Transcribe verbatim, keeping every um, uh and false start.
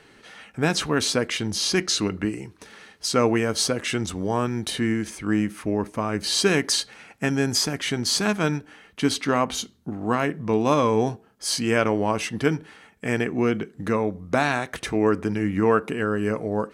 And that's where section six would be. So we have sections one, two, three, four, five, six, and then section seven just drops right below Seattle, Washington, and it would go back toward the New York area or